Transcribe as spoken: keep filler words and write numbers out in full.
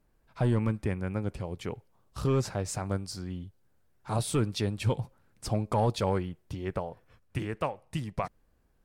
他原本点的那个调酒喝才三分之一，他瞬间就从高脚椅跌倒跌到地板，